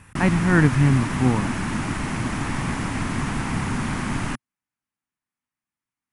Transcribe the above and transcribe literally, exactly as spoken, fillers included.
I'd heard of him before.